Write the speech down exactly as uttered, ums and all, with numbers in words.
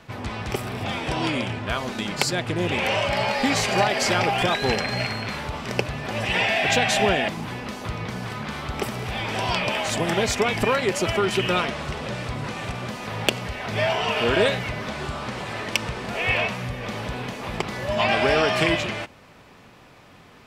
Now in the second inning, he strikes out a couple. A check swing. Swing and miss, strike three. It's the first of nine. Third in. On the rare occasion